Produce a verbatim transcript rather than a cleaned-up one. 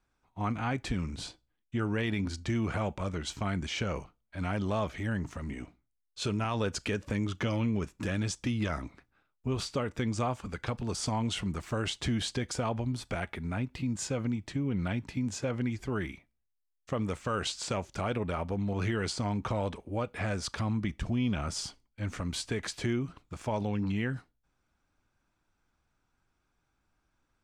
on iTunes. Your ratings do help others find the show, and I love hearing from you. So now let's get things going with Dennis DeYoung. We'll start things off with a couple of songs from the first two Styx albums back in nineteen seventy-two and nineteen seventy-three. From the first self-titled album, we'll hear a song called What Has Come Between Us, and from Styx two, the following year,